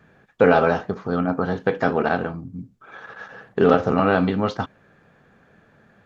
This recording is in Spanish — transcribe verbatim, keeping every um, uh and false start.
Pero la verdad es que fue una cosa espectacular. Un- El Barcelona ahora mismo está